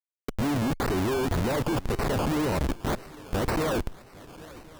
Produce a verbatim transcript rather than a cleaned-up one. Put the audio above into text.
We use the word largest successfully on. That's right.